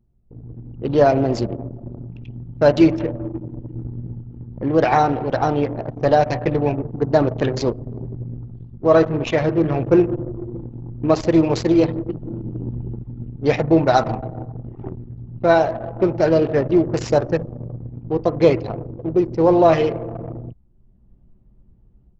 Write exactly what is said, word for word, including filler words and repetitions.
اللي المنزلي، فجيت الورعان ورعاني الثلاثة كلهم قدام التلفزيون ورأيتهم يشاهدون لهم فيلم مصري ومصرية يحبون بعضهم، فقمت على الفيديو وكسرته وطقيتها وقلت والله